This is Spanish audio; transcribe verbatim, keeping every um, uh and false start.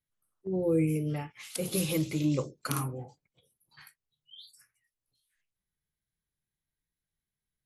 Uy, la, es que hay gente loca, vos.